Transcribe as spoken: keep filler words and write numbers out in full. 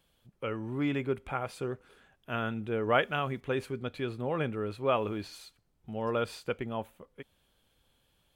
a really good passer. And uh, right now he plays with Matthias Norlinder as well, who is more or less stepping off